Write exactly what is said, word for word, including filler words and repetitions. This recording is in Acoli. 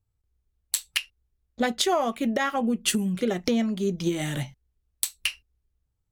Laco ki dako gucung ki latin-gi idyere.